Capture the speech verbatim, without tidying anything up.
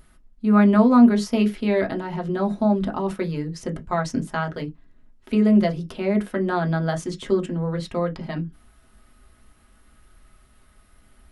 "You are no longer safe here, and I have no home to offer you," said the parson sadly, feeling that he cared for none unless his children were restored to him.